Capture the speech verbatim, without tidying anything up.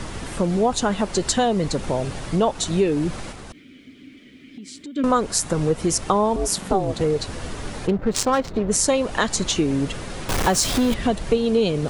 from what I have determined upon, not you." He stood amongst them with his arms folded, in precisely the same attitude as he had been in